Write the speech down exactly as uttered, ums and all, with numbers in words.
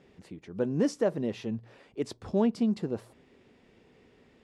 future. But in this definition, it's pointing to the